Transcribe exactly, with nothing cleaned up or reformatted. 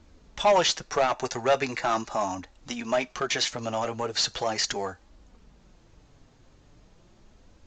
Polish the prop with a rubbing compound that you might purchase from an automotive supply store.